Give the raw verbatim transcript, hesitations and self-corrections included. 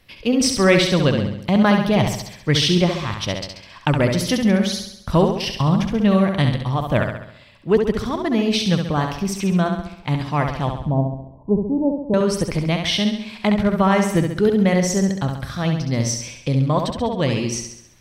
Inspirational Women, and my guest, Rashida Hatchett, a registered nurse, coach, entrepreneur, and author. With the combination of Black History Month and Heart Health Month, Rashida shows the connection and provides the good medicine of kindness in multiple ways